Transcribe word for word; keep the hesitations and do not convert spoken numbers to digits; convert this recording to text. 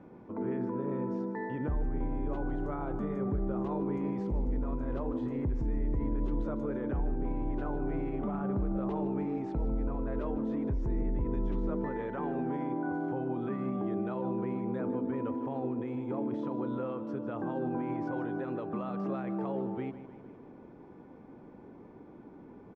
Business, you know me, always riding with the homies, smoking on that O G, the city, the juice, I put it on me, you know me, riding with the homies, smoking on that O G, the city, the juice, I put it on me. Fully, you know me, never been a phony, always showing love to the homies, holding down the blocks like Kobe.